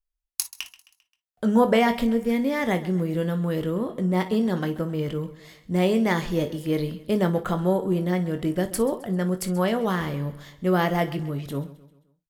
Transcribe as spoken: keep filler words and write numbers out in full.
Ng'ombe ya kĩnuthia nĩ ya rangi mũirũ na mwerũ na ĩna maitho merũ na ĩna hĩa igĩrĩ. Ĩna mũkamo wĩna nyondo ithatũ na mũting'oe wayo nĩ wa rangi mũirũ.